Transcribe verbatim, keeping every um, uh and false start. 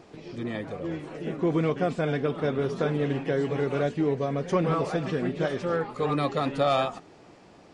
دنیای دەرەوە. کۆبوونەوەکانتان لەگەڵ کاربەستانی ئەمریکایی و بەڕێوەبەراتی ئۆباما چۆن هەڵسەنجێنی تا ئێستا؟ کۆبوونەوەکان تا